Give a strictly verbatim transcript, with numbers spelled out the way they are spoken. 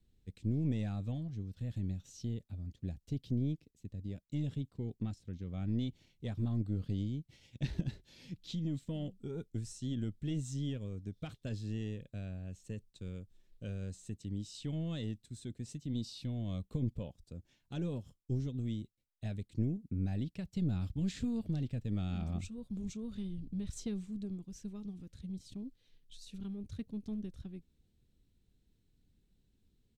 avec nous. Mais avant, je voudrais remercier avant tout la technique, c'est-à-dire Enrico Mastrogiovanni et Armand Guri, qui nous font eux aussi le plaisir de partager euh, cette, euh, cette émission et tout ce que cette émission euh, comporte. Alors, aujourd'hui, avec nous, Malika Temar. Bonjour Malika Temar. Bonjour, bonjour et merci à vous de me recevoir dans votre émission. Je suis vraiment très contente d'être avec vous.